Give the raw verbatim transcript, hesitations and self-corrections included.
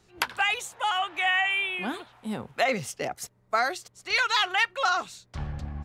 Baseball game! What? Ew. Baby steps. First, steal that lip gloss.